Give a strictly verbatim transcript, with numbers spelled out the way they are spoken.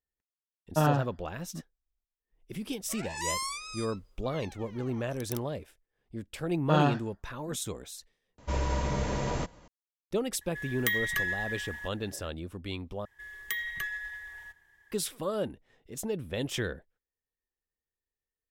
and still uh, have a blast? If you can't see that yet, you're blind to what really matters in life. You're turning money uh, into a power source. Don't expect the universe to lavish abundance on you for being blind. It's fun. It's an adventure.